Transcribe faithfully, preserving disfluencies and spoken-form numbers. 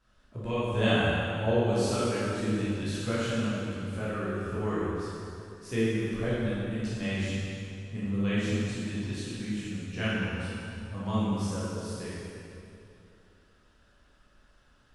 Above them, all was subject to the discretion of the Confederate authorities, save the pregnant intimation in relation to the distribution of generals among the settled states.